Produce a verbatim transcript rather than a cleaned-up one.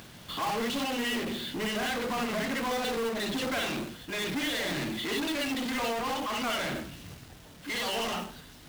ఆ విషయం మీ లేకపోతే బయటకు పోవాలి నేను చెప్పాను, నేను ఫీల్ అయ్యాను. ఎందుకంటే ఫీల్ అవ్వడం అన్నాడు. ఫీల్ అవ్వరా?